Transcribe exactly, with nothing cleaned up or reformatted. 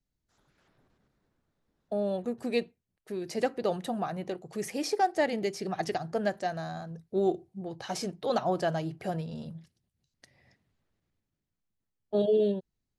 어 그 그게 그 제작비도 엄청 많이 들었고 그게 세 시간짜리인데 지금 아직 안 끝났잖아. 오 뭐 다시 또 나오잖아 이 편이. 어.